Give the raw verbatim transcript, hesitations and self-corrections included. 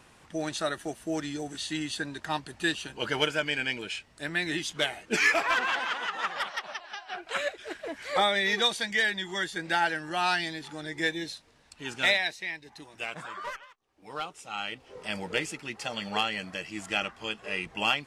points out of four forty overseas in the competition. Okay, what does that mean in English? In English, he's bad. I mean, he doesn't get any worse than that, and Ryan is going to get his he's gonna, ass handed to him. That's it. We're outside, and we're basically telling Ryan that he's got to put a blind